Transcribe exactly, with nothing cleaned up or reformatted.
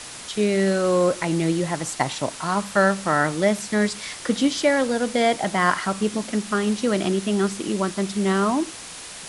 to, I know you have a special offer for our listeners. Could you share a little bit about how people can find you and anything else that you want them to know?